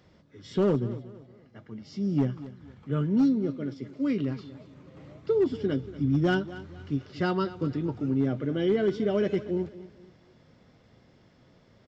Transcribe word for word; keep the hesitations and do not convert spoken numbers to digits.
El Sodre, la policía, los niños con las escuelas. Todo eso es una actividad que llama Construimos Comunidad. Pero me voy a decir ahora que es como